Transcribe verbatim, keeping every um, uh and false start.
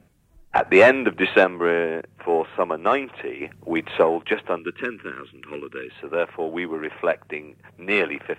At the end of December for summer ninety, we'd sold just under ten thousand holidays, so therefore we were reflecting nearly